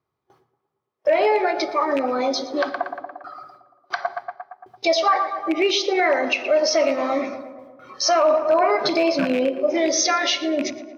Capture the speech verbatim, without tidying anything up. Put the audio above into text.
Would anyone like to form an alliance with me? Guess what? We've reached the merge, or the second one. So, the winner of today's meeting, with an astonishing